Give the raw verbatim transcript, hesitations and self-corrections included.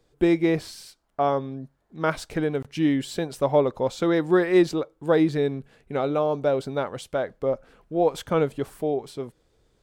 biggest um, mass killing of Jews since the Holocaust. So it re- is raising, you know, alarm bells in that respect. But what's kind of your thoughts of